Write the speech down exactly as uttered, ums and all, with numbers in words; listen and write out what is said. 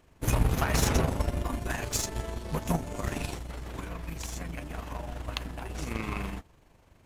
Some fast traveling humpbacks. But don't worry, we'll be sending you home at night. Mm.